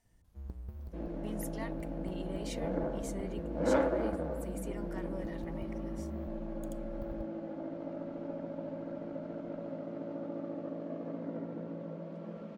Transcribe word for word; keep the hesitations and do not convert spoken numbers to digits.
Vince Clarke de Erasure y Cedric Gervais se hicieron cargo de las remezclas.